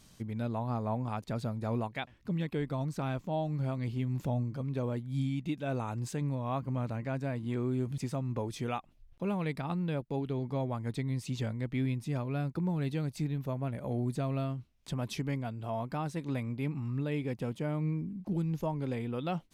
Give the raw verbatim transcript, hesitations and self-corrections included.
裏面咧啷下啷下，走上走落噶。咁一句講晒方向嘅欠奉，咁就話易跌啊難升喎，咁啊大家真係要小心部署啦。好啦，我哋簡略報道過環球證券市場嘅表現之後呢，咁我哋將個焦點放翻嚟澳洲啦。尋日儲備銀行加息零點五厘嘅，就將官方嘅利率啦